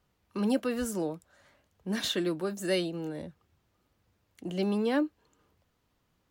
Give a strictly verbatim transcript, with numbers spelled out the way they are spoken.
Мне повезло. Наша любовь взаимная. Для меня